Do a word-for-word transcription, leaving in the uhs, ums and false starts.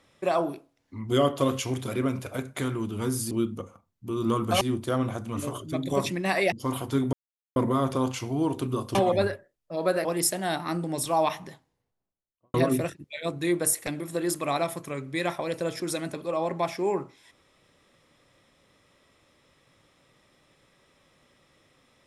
كتير قوي. بيقعد ثلاث شهور تقريبا تاكل وتغذي وبيض بقى، البيض اللي هو اه، البشري، وتعمل لحد ما الفرخه ما بتاخدش تكبر. منها اي. الفرخه تكبر بقى ثلاث شهور وتبدا هو تبيض. بدأ هو بدأ حوالي سنة عنده مزرعة واحدة، هي الفراخ البياض دي، بس كان بيفضل يصبر عليها فترة كبيرة حوالي ثلاث شهور زي ما انت بتقول او اربع شهور.